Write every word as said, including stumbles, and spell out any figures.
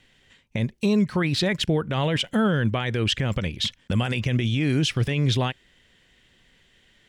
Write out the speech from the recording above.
and increase export dollars earned by those companies. The money can be used for things like